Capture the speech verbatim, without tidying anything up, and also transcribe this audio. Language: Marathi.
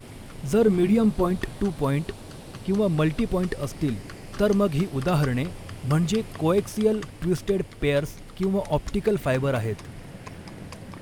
जर मीडियम पॉईंट टू पॉईंट किंवा मल्टी पॉईंट असतील तर मग ही उदाहरणे म्हणजे कोएक्सियल ट्विस्टेड पेयर्स किंवा ऑप्टिकल फायबर आहेत.